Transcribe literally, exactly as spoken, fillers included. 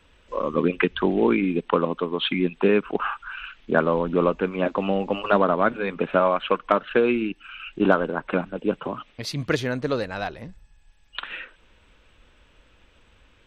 lo bien que estuvo, y después los otros dos siguientes, uf, ya lo, yo lo temía como, como una vara verde, empezaba a soltarse y, y la verdad es que las metías todas. Es impresionante lo de Nadal, ¿eh?